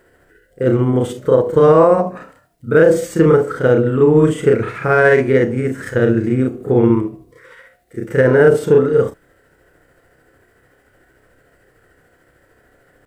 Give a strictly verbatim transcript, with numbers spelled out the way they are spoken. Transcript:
المستطاع، بس ما تخلوش الحاجة دي تخليكم تتناسوا